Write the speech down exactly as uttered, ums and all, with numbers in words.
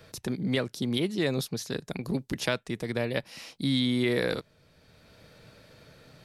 какие-то мелкие медиа, ну, в смысле, там, группы, чаты и так далее. И